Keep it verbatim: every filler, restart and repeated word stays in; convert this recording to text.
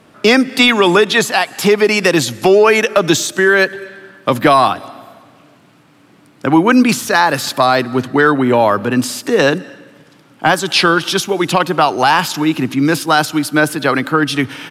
empty religious activity that is void of the Spirit of God. That we wouldn't be satisfied with where we are, but instead, as a church, just what we talked about last week, and if you missed last week's message, I would encourage you to